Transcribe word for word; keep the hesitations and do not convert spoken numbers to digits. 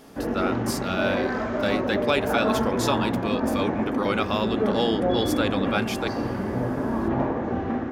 that uh, they, they played a fairly strong side, but Foden, De Bruyne, Haaland all, all stayed on the bench. They